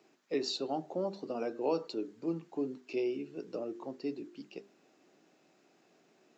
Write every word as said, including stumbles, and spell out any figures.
Elle se rencontre dans la grotte Boon Khon Cave dans le comté de Pickett.